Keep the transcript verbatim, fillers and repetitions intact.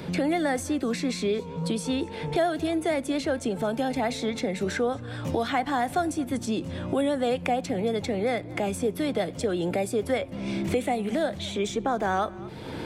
承认了吸毒事实。据悉，朴有天在接受警方调查时陈述说：“我害怕放弃自己，我认为该承认的承认，该谢罪的就应该谢罪。”非凡娱乐实时报道。